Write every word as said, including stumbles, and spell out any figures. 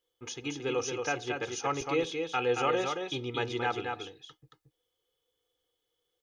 aconseguit velocitats hipersòniques aleshores inimaginables.